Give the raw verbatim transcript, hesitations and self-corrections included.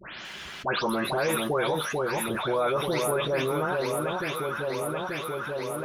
Al comenzar el juego, el jugador se encuentra en una, se encuentra en una, se encuentra en una